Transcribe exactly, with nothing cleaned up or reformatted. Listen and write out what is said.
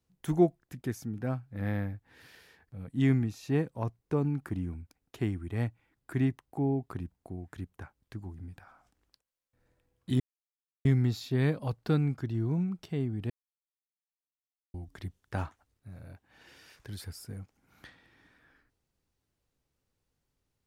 두 곡 듣겠습니다. 예. 어, 이은미 씨의 어떤 그리움, K-윌의 그립고 그립고 그립다 두 곡입니다. 이은미 씨의 어떤 그리움, K-윌의 그립다 예, 들으셨어요.